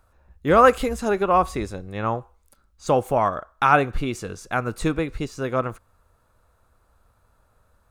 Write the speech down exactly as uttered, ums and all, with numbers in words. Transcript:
You know, like Kings had a good offseason, you know, so far, adding pieces. And the two big pieces they got in